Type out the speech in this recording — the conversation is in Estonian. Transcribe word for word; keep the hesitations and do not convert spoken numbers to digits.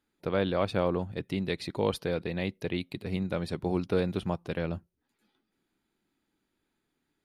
ta välja asjaolu, et indeksi koostajad ei näita riikide hindamise puhul tõendusmaterjale.